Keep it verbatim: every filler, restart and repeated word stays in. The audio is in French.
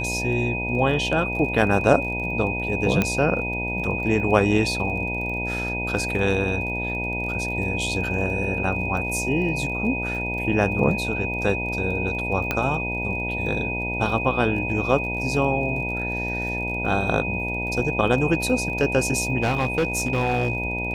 c'est moins cher qu'au Canada, donc il y a déjà Ouais. ça. Donc les loyers sont presque, presque, je dirais, la moitié du coût. Puis la Ouais. nourriture est peut-être euh, le trois quarts. Donc euh, par rapport à l'Europe, disons, euh, ça dépend. La nourriture, c'est peut-être assez similaire en fait. Sinon,